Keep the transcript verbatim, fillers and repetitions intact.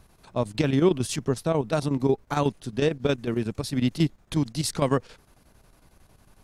of Galileo, the superstar, who doesn't go out today, but there is a possibility to discover